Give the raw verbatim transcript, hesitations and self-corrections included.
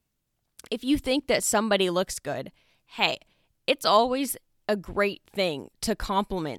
if you think that somebody looks good, hey, it's always a great thing to compliment